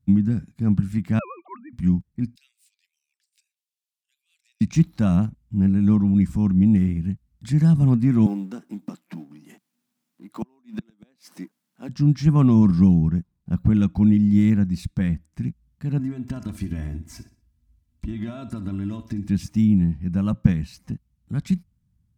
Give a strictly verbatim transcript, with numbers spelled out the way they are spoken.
umida che amplificava ancora di più il tanfo di morte. Le città, nelle loro uniformi nere, giravano di ronda in pattuglie. I colori delle vesti aggiungevano orrore a quella conigliera di spettri che era diventata Firenze. Piegata dalle lotte intestine e dalla peste, la città